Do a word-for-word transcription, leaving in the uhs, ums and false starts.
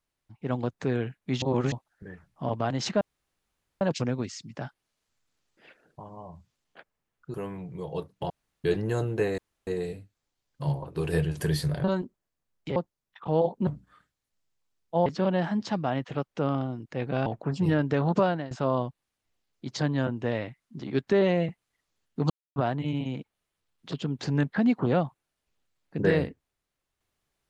이런 것들 위주로 네. 어, 많은 시간을 보내고 있습니다. 아, 그럼 뭐 어, 어, 몇 년대 어, 노래를 들으시나요? 저는 예, 저는 어, 예전에 한참 많이 들었던 때가 구십 년대 후반에서 이천 년대 이제 이때 음악 많이 저 좀 듣는 편이고요. 근데 네.